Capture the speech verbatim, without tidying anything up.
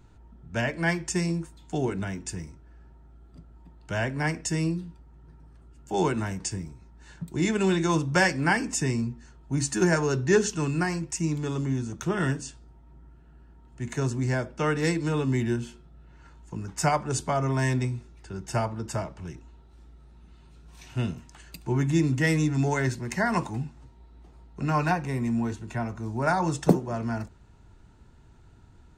back nineteen, forward nineteen. Back nineteen, forward nineteen. Well, even when it goes back nineteen, we still have an additional nineteen millimeters of clearance because we have thirty-eight millimeters from the top of the spotter landing to the top of the top plate. Hmm. But we're getting gain even more ace mechanical. Well, no, not gaining more ace mechanical. What I was told by the manufacturer.